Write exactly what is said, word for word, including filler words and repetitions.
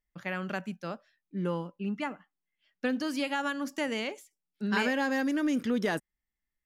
flojera un ratito, lo limpiaba. Pero entonces llegaban ustedes... Me... A ver, a ver, a mí no me incluyas.